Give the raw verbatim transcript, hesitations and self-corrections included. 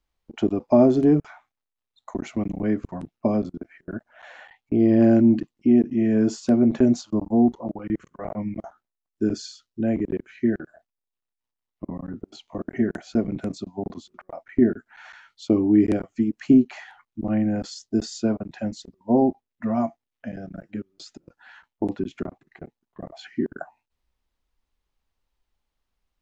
to the positive. Of course, when the waveform positive here, and it is seven tenths of a volt away from this negative here, or this part here. Seven tenths of a volt is a drop here. So we have V peak minus this seven tenths of a volt drop, and that gives us the voltage drop across here.